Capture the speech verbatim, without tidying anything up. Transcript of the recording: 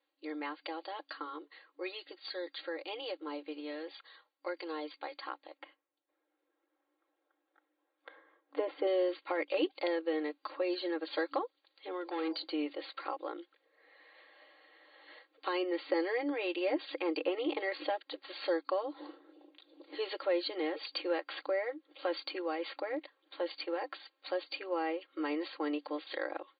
your math gal dot com, where you could search for any of my videos organized by topic. This is part eight of an equation of a circle, and we're going to do this problem. Find the center and radius and any intercept of the circle whose equation is two x squared plus two y squared plus two x plus two y minus one equals zero.